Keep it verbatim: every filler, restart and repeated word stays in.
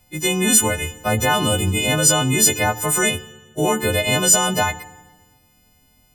Being newsworthy by downloading the Amazon Music app for free, or go to amazon dot com.